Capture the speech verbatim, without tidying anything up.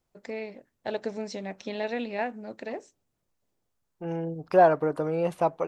lo que, a lo que funciona aquí en la realidad, ¿no crees? Mm, claro, pero también está,